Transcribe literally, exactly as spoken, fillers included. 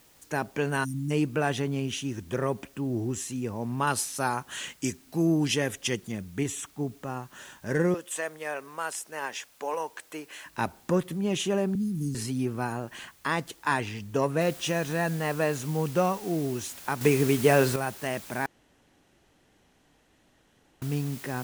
ta plná nejblaženějších drobtů husího masa i kůže, včetně biskupa. Ruce měl masné až po lokty a potměšile mě vyzýval, ať až do večeře nevezmu do úst, abych viděl zlaté pramínka.